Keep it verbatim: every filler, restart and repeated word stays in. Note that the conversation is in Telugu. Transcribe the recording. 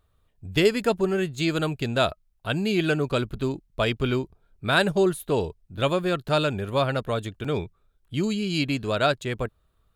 దేవిక పునరుజ్జీవనం కింద అన్ని ఇళ్లను కలుపుతూ పైపులు, మ్యాన్ హోల్స్ తో ద్రవ వ్యర్థాల నిర్వహణ ప్రాజెక్టును యుఇఇడి ద్వారా చేప